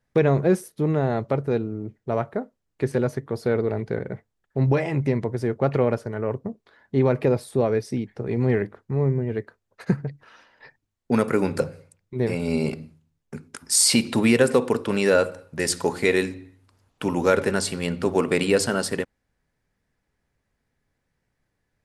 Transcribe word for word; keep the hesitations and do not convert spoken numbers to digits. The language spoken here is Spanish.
Bueno, es una parte de la vaca que se le hace cocer durante un buen tiempo, qué sé yo, cuatro horas en el horno. Igual queda suavecito y muy rico, muy, muy rico. Una pregunta. Dime. Eh, si tuvieras la oportunidad de escoger el, tu lugar de nacimiento, ¿volverías a nacer en